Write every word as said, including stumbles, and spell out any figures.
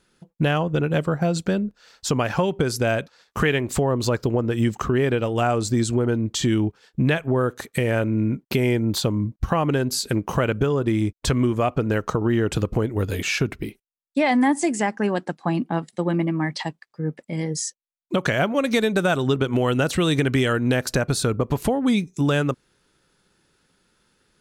now than it ever has been. So my hope is that creating forums like the one that you've created allows these women to network and gain some prominence and credibility to move up in their career to the point where they should be. Yeah, and that's exactly what the point of the Women in MarTech group is. Okay, I want to get into that a little bit more, and that's really going to be our next episode. But before we land the